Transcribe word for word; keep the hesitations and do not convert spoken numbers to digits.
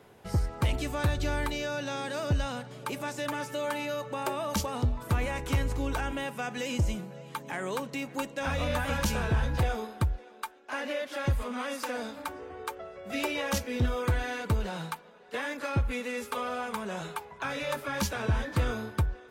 Thank you for the journey, oh Lord, oh Lord. If I say my story, oh, oh, oh. Fire can't school, I'm ever blazing. I roll deep with the Almighty. I did try for myself. V I P no regular. Then copy this formula. I hear five star angel.